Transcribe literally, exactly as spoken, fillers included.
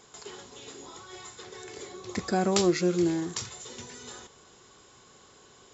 ты корова жирная